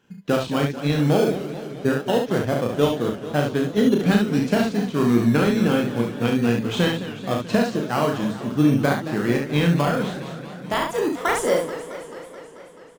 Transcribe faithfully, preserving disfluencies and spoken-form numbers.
Dust mites and mold. Their Ultra HEPA filter has been independently tested to remove ninety-nine point nine nine percent of tested allergens, including bacteria and viruses. That's impressive.